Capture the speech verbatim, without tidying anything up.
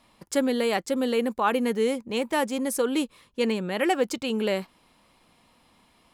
அச்சமில்லை அச்சமில்லைன்னு பாடினது நேதாஜின்னு சொல்லி என்னய மிரள வச்சுட்டீங்களே.